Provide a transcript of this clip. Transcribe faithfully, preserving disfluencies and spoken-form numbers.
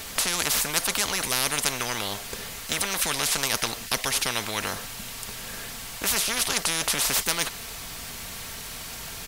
Two, it's significantly louder than normal, even if we're listening at the upper sternal border. This is usually due to systemic